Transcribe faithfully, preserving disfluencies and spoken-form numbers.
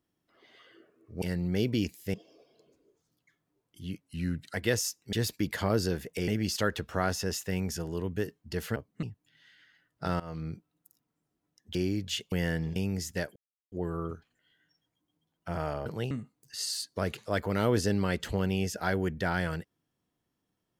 And maybe think you, you, I guess just because of a, maybe start to process things a little bit differently. Um, age when things that were, uh, like, like when I was in my twenties, I would die on